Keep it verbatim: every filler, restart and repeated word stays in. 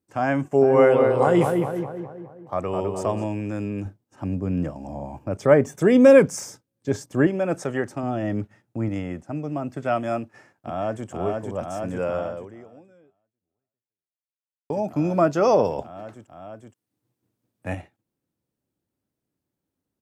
Time for life. 바로 써먹는 삼 분 영어. That's right. Three minutes. Just three minutes of your time we need. 삼 분만 투자하면 아주 좋을 아주 것 같습니다. 아주, 우리 오늘 어, 궁금하죠? 아주 아주 네.